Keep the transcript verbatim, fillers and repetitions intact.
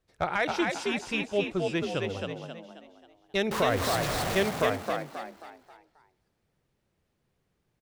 I should I see, see people, people positionally, positionally in Christ, in Christ. In Christ. In Christ.